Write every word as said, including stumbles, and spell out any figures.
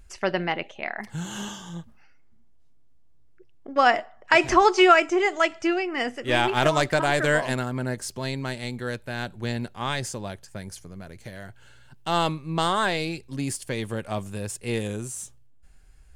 for the Medicare. What? I told you I didn't like doing this. It yeah, I don't like that either, and I'm going to explain my anger at that when I select things for the Medicare. Um, my least favorite of this is